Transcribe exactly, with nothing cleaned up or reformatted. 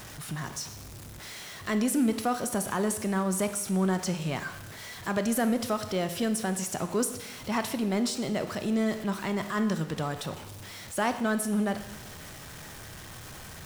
hat. An diesem Mittwoch ist das alles genau sechs Monate her. Aber dieser Mittwoch, der vierundzwanzigster August, der hat für die Menschen in der Ukraine noch eine andere Bedeutung. Seit neunzehnhundert